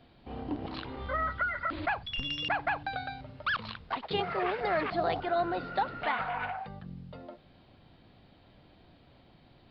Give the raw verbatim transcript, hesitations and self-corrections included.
I can't go in there until I get all my stuff back.